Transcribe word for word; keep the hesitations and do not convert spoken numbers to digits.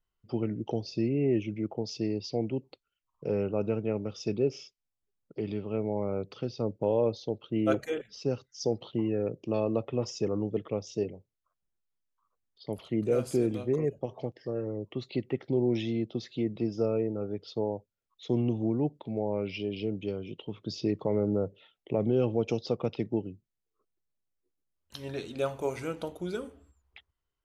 pourrais lui conseiller et je lui conseille sans doute euh, la dernière Mercedes. Elle est vraiment euh, très sympa. Son prix, Laquelle? certes, son prix, euh, la, la classe C, la nouvelle classe C, là. Son prix il est un peu Classé, élevé. d'accord. Par contre, là, tout ce qui est technologie, tout ce qui est design avec son, son nouveau look, moi, j'ai- j'aime bien. Je trouve que c'est quand même euh, la meilleure voiture de sa catégorie. Il est, il est encore jeune, ton cousin?